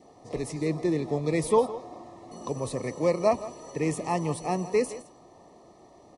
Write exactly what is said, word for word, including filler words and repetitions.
Presidente del Congreso, como se recuerda, tres años antes